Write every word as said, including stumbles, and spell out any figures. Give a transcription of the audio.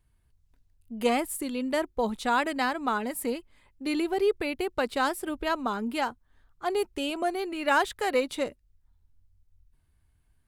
Gas cylinder પહોંચાડનાર માણસે delivery પેટે પચાસ રૂપિયા માંગ્યા અને તે મને નિરાશ કરે છે.